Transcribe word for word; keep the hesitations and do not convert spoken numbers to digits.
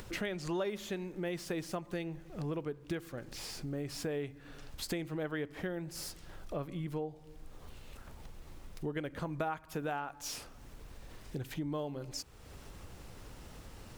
translation may say something a little bit different. It may say, abstain from every appearance of evil. We're going to come back to that in a few moments.